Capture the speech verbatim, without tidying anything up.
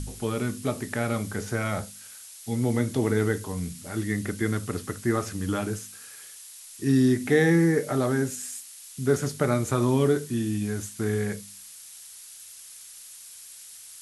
o poder platicar, aunque sea un momento breve, con alguien que tiene perspectivas similares y que a la vez desesperanzador y este